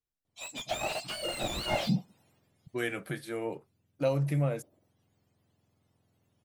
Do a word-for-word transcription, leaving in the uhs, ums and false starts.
Bueno, pues yo la última vez